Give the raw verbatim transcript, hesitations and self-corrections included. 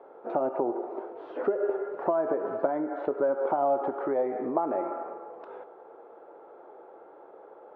titled "Strip Private Banks of Their Power to Create Money."